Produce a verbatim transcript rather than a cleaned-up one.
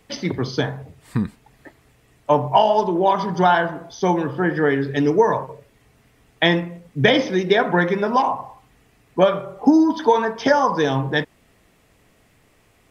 sixty percent hmm. of all the washer, dryers, soap, and refrigerators in the world. And basically, they're breaking the law. But who's going to tell them that